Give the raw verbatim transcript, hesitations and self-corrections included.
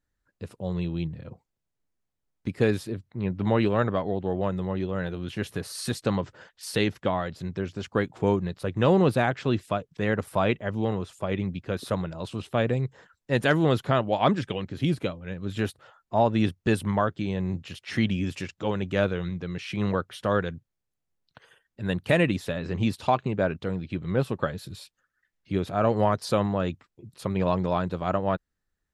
If only we knew. Because if you know, the more you learn about World War One, the more you learn it was just this system of safeguards. And there's this great quote, and it's like no one was actually fight there to fight. Everyone was fighting because someone else was fighting. And it's, everyone was kind of, well, I'm just going because he's going. And it was just all these Bismarckian just treaties just going together, and the machine work started. And then Kennedy says, and he's talking about it during the Cuban Missile Crisis. He goes, I don't want some like something along the lines of, I don't want